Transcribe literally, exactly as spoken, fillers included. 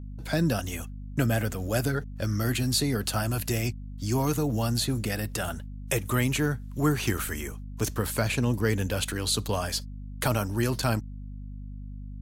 depend on you. No matter the weather, emergency, or time of day, you're the ones who get it done. At Grainger, we're here for you with professional-grade industrial supplies. Count on real-time